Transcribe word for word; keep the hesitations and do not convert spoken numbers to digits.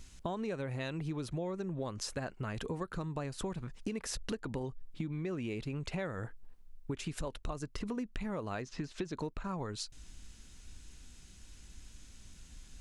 On the other hand, he was more than once that night overcome by a sort of inexplicable, humiliating terror, which he felt positively paralyzed his physical powers.